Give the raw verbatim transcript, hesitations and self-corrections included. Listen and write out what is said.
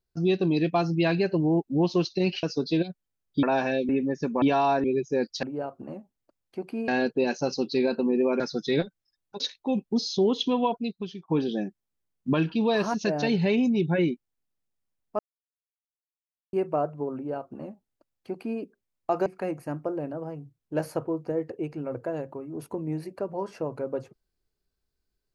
भी है तो मेरे पास भी आ गया, तो वो वो सोचते हैं, क्या सोचेगा कि बड़ा है, ये मेरे से बड़ा, यार मेरे से अच्छा दिया आपने, क्योंकि है, तो ऐसा सोचेगा तो मेरे बारे में सोचेगा। उसको उस सोच में वो अपनी खुशी खोज रहे हैं, बल्कि वो हाँ ऐसी सच्चाई यार, है ही नहीं भाई। ये बात बोली आपने, क्योंकि अगर इसका एग्जांपल लेना भाई, लेट्स सपोज दैट एक लड़का है कोई, उसको म्यूजिक का बहुत शौक है बचपन